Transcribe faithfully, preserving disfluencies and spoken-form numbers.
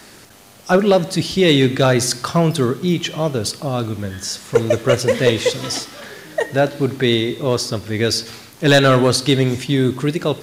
I would love to hear you guys counter each other's arguments from the presentations. That would be awesome, because Eleanor was giving a few critical